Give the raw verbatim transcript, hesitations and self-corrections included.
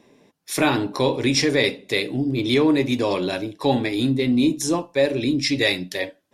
Franco ricevette un milione di dollari come indennizzo per l'incidente.